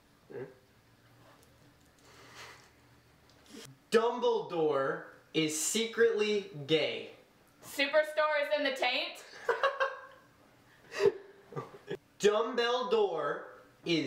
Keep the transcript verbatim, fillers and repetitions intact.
Hmm? Dumbledore is secretly gay. Superstore is in the taint? Dumbledore is